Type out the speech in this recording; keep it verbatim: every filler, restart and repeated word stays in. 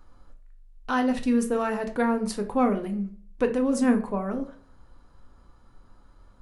I left you as though I had grounds for quarrelling, but there was no quarrel.